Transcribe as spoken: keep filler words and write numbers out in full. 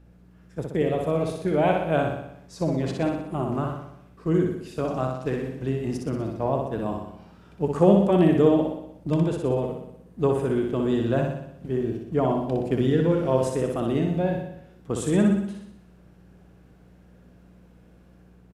Jag ska spela för oss. Tyvärr är sångerskan Anna sjuk så att det blir instrumentalt idag. Och kompani då, de består då förutom Ville, Jan-Åke Wirborg av Stefan Lindberg på synt.